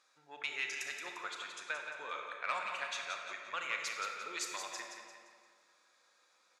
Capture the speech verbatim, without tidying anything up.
We'll be here to take your questions about work, and I'll be catching up with money expert Lewis Martin